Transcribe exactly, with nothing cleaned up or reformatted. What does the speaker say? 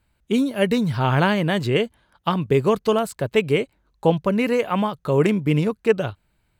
ᱤᱧ ᱟᱹᱰᱤᱧ ᱦᱟᱦᱟᱲᱟ ᱮᱱᱟ ᱡᱮ ᱟᱢ ᱵᱮᱜᱚᱨ ᱛᱚᱞᱟᱥ ᱠᱟᱛᱮᱜ ᱜᱮ ᱠᱳᱢᱯᱟᱱᱤ ᱨᱮ ᱟᱢᱟᱜ ᱠᱟᱹᱣᱰᱤᱢ ᱵᱤᱱᱤᱭᱳᱜ ᱠᱮᱫᱟ ᱾